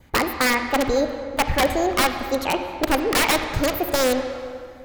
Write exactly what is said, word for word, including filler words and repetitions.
buns are going to be the protein of the future because our Earth can't sustain